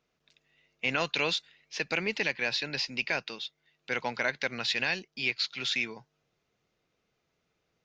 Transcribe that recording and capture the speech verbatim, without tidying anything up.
En otros, se permite la creación de sindicatos, pero con carácter nacional y exclusivo.